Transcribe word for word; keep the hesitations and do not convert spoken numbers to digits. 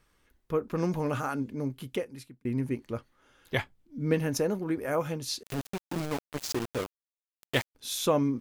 på, på nogle punkter har han nogle gigantiske blindevinkler. Ja. Men hans andet problem er jo hans, hans enorme selvhed, ja. som